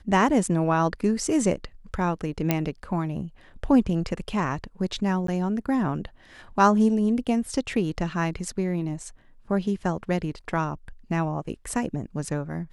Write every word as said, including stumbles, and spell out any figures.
"That isn't a wild goose, is it?" proudly demanded Corny, pointing to the cat, which now lay on the ground, while he leaned against a tree to hide his weariness, for he felt ready to drop, now all the excitement was over.